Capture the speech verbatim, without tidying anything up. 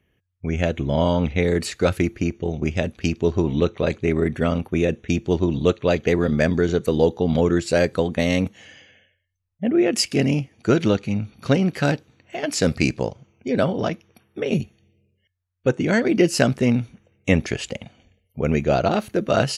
We had long-haired, scruffy people. We had people who looked like they were drunk. We had people who looked like they were members of the local motorcycle gang. And we had skinny, good-looking, clean-cut, handsome people, you know, like me. But the Army did something interesting. When we got off the bus,